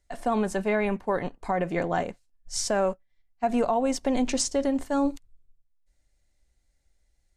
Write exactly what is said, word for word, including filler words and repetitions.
film is a very important part of your life. So, have you always been interested in film?